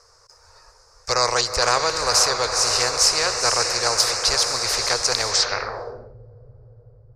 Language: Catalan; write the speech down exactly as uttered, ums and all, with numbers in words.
però reiteraven la seva exigència de retirar els fitxers modificats en èuscar.